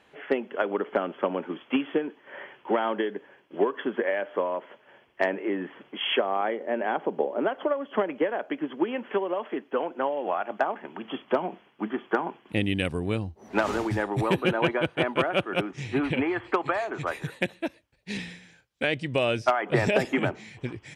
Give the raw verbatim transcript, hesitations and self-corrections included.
I think I would have found someone who's decent, grounded, works his ass off, and is shy and affable. And that's what I was trying to get at, because we in Philadelphia don't know a lot about him. We just don't. We just don't. And you never will. No, then we never will. But now we got Sam Bradford, whose, whose knee is still bad, as I hear. Thank you, Buzz. All right, Dan. Thank you, man.